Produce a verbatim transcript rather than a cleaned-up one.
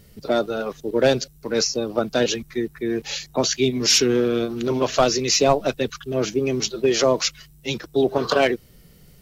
entrada fulgurante, por essa vantagem que, que conseguimos uh, numa fase inicial, até porque nós vínhamos de dois jogos em que, pelo contrário,